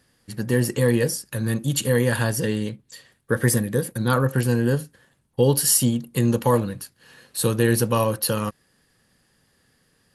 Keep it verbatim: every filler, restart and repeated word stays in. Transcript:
but there's areas, and then each area has a representative, and that representative holds a seat in the parliament. So there's about uh,